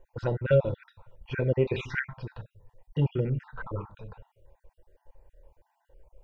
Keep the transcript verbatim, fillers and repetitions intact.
was unnerved, Germany distracted, England corrupted.